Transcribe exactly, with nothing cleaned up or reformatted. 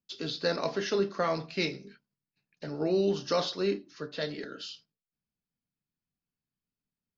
is then officially crowned king and rules justly for ten years.